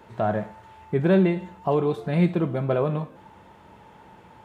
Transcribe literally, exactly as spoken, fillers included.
ಇದರಲ್ಲಿ ಅವರು ಸ್ನೇಹಿತರು ಬೆಂಬಲವನ್ನು